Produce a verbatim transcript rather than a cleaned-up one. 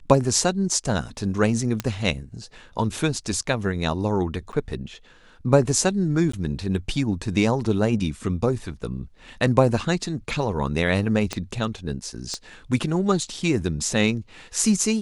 By the sudden start and raising of the hands, on first discovering our laurelled equipage, by the sudden movement and appeal to the elder lady from both of them, and by the heightened colour on their animated countenances, we can almost hear them saying, "Si, si,